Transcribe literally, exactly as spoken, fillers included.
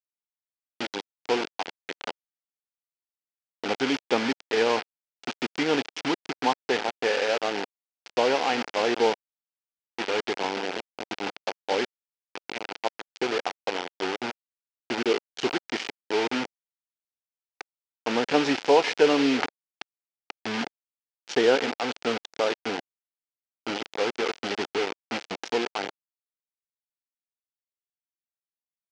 Natürlich, damit er die Finger nicht schmutzig machte, hatte er dann Steuereintreiber. Die Leute waren erfreut, Stelle abverlangt, die wieder zurückgeschickt wurden. Und man kann sich vorstellen, sehr in Anführungszeichen, diese Leute aus dem Militär riefen voll ein.